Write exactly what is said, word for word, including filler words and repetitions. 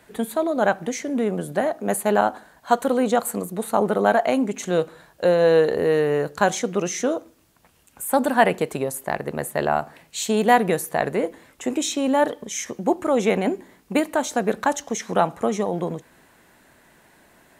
Bütünsel olarak düşündüğümüzde mesela hatırlayacaksınız bu saldırılara en güçlü e, e, karşı duruşu Sadr hareketi gösterdi mesela. Şiiler gösterdi. Çünkü Şiiler şu, bu projenin bir taşla birkaç kuş vuran proje olduğunu